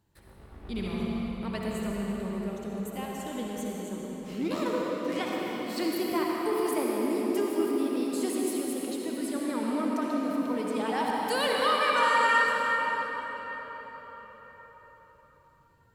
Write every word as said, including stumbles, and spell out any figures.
Il est mort. Un baptiste dans le gorge de Monster, surveillé soi-disant. Merde! Bref, je ne sais pas où vous allez, ni d'où vous venez, mais une chose est sûre, c'est que je peux vous y emmener en moins de temps qu'il me faut pour le dire. Alors, tout le monde est mort!